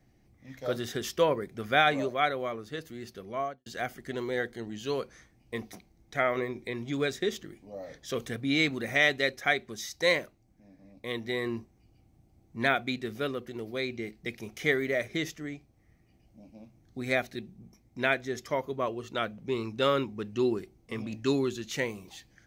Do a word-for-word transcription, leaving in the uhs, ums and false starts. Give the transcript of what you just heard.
because okay. it's historic. The value right. of Idlewild history is the largest African-American resort in town in, in U S history. Right. So to be able to have that type of stamp mm-hmm. and then not be developed in a way that they can carry that history, mm-hmm. we have to not just talk about what's not being done, but do it and mm-hmm. be doers of change.